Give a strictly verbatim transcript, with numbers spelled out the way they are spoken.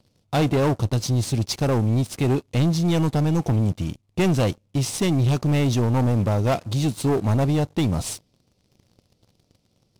アイデアを形にする力を身につけるエンジニアのためのコミュニティ。現在、せんにひゃくめい以上のメンバーが技術を学び合っています。